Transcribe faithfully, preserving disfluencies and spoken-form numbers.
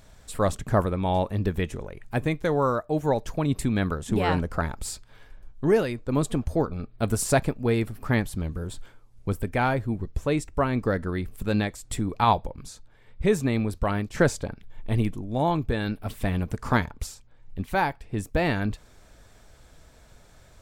for us to cover them all individually. I think there were overall twenty-two members who yeah. were in the Cramps. Really, the most important of the second wave of Cramps members was the guy who replaced Brian Gregory for the next two albums. His name was Brian Tristan, and he'd long been a fan of the Cramps. In fact, his band...